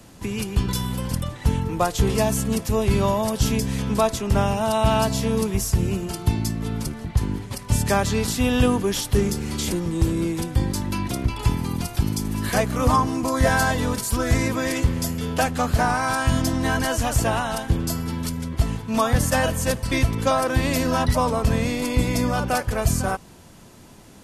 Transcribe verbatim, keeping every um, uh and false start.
Бачу ясні твої очі, бачу наче у вісні. Скажи, чи любиш ти, чи ні. Хай кругом буяють зливи, та кохання не згаса. Моє серце підкорила, полонила та краса.